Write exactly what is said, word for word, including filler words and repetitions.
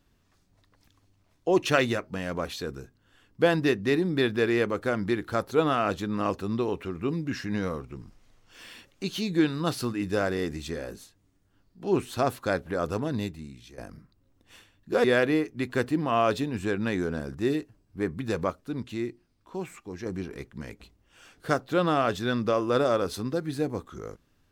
O çay yapmaya başladı. Ben de derin bir dereye bakan bir katran ağacının altında oturdum, düşünüyordum. İki gün nasıl idare edeceğiz? Bu saf kalpli adama ne diyeceğim? Gayri dikkatim ağacın üzerine yöneldi ve bir de baktım ki koskoca bir ekmek. Katran ağacının dalları arasında bize bakıyor.